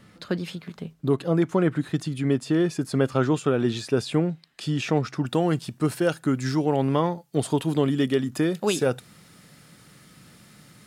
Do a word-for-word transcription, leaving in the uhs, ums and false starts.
Autre difficulté. Donc un des points les plus critiques du métier, c'est de se mettre à jour sur la législation qui change tout le temps et qui peut faire que du jour au lendemain, on se retrouve dans l'illégalité. Oui. C'est à t-